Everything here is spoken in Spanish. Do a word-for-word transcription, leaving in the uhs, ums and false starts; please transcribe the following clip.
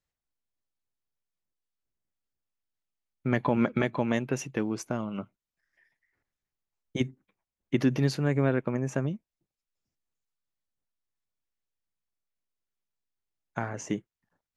Me, com- me comentas si te gusta o no. ¿Y, y tú tienes una que me recomiendes a mí? Ah, sí.